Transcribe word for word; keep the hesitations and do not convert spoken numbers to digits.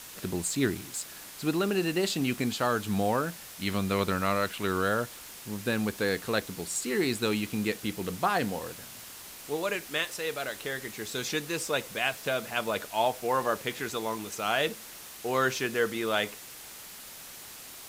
collectible series. So with limited edition, you can charge more, even though they're not actually rare. Then with the collectible series, though, you can get people to buy more of them. Well, what did Matt say about our caricature? So should this like bathtub have like all four of our pictures along the side, or should there be like